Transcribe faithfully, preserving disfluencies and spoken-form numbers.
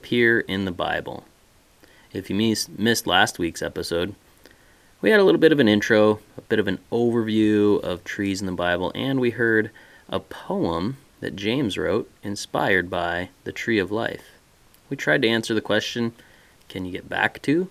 appear in the Bible. If you missed last week's episode, we had a little bit of an intro, a bit of an overview of trees in the Bible, and we heard a poem that James wrote inspired by the tree of life. We tried to answer the question, can you get back to